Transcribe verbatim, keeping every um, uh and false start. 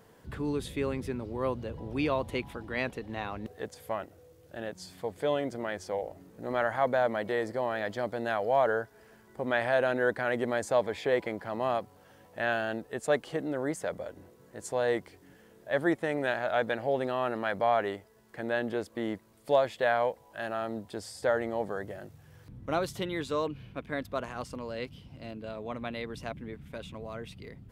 Coolest feelings in the world that we all take for granted now. It's fun and it's fulfilling to my soul. No matter how bad my day is going, I jump in that water, put my head under, kind of give myself a shake and come up, and it's like hitting the reset button. It's like everything that I've been holding on in my body can then just be flushed out and I'm just starting over again. When I was ten years old, my parents bought a house on a lake, and uh, one of my neighbors happened to be a professional water skier.